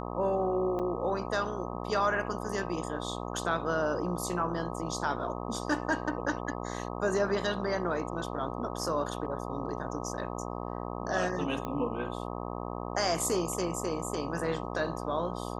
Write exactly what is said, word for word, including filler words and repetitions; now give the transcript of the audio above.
Ou, ou então, pior era quando fazia birras, porque estava emocionalmente instável. Fazia birras de meia-noite, mas pronto, uma pessoa respira fundo e está tudo certo. Ah, uh, também uma vez. É, sim, sim, sim, sim, mas é esgotante, bolas.